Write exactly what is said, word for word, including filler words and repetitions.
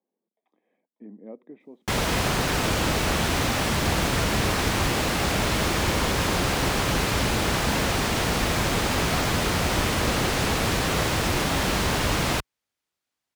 Im Erdgeschoss